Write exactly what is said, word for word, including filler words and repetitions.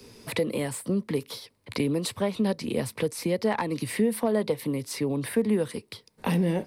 auf den ersten Blick. Dementsprechend hat die Erstplatzierte eine gefühlvolle Definition für Lyrik. Eine